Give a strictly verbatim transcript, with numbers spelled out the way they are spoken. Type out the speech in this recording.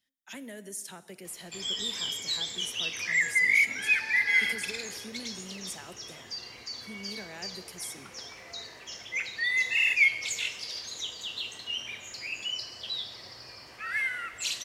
I know this topic is heavy, but we have to have these hard conversations because there are human beings out there who need our advocacy.